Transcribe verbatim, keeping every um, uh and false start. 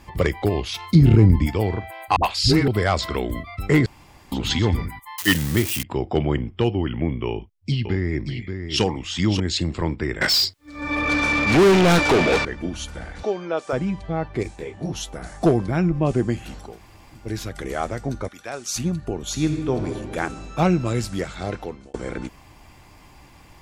precoz y rendidor, acero de Asgrow es solución. En México como en todo el mundo, I B M, Soluciones sin Fronteras. Vuela como te gusta, con la tarifa que te gusta, con Alma de México. Empresa creada con capital cien por ciento mexicano. Alma es viajar con modernidad.